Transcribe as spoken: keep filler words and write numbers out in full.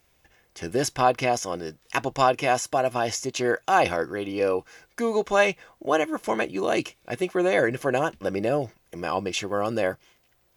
to this podcast on the Apple Podcast, Spotify, Stitcher, iHeartRadio, Google Play, whatever format you like. I think we're there. And if we're not, let me know. And I'll make sure we're on there.